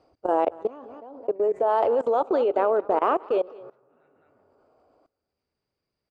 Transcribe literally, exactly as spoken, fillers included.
But yeah, no, it was uh, it was lovely, and now we're back, and